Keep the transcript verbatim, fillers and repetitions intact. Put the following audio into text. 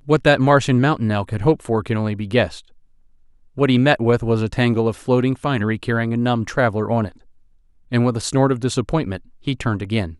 What that Martian mountain elk had hoped for can only be guessed. What he met with was a tangle of floating finery carrying a numbed traveler on it, and with a snort of disappointment, he turned again.